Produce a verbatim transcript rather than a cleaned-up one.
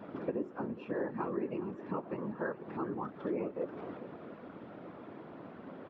but is unsure how reading is helping her become more creative.